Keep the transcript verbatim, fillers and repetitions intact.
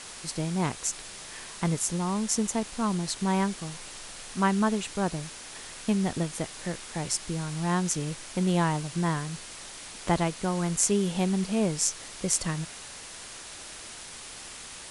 Tuesday next, and it's long since I promised my uncle, my mother's brother, him that lives at Kirkchrist beyond Ramsay in the Isle of Man, that I'd go and see him and his this time.